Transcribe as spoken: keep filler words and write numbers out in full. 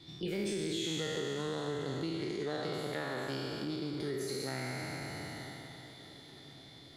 Eventually, Schuberto no longer completed erotic photography, leading to its decline.